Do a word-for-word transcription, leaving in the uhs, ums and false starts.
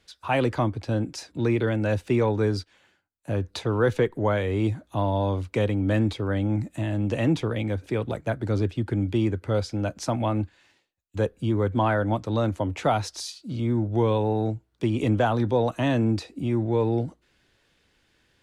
highly competent leader in their field is a terrific way of getting mentoring and entering a field like that, because if you can be the person that someone that you admire and want to learn from trusts, you will be invaluable and you will